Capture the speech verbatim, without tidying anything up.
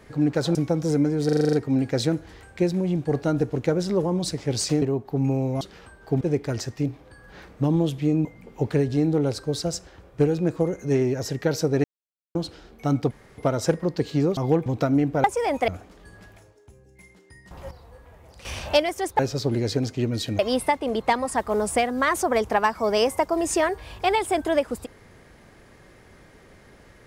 Comunicación, representantes de medios de comunicación, que es muy importante porque a veces lo vamos ejerciendo, pero como, como de calcetín. Vamos viendo o creyendo las cosas, pero es mejor de acercarse a derechos, tanto para ser protegidos a golpe como también para... En nuestro espacio, esas obligaciones que yo mencioné. Revista, te invitamos a conocer más sobre el trabajo de esta comisión en el Centro de Justicia.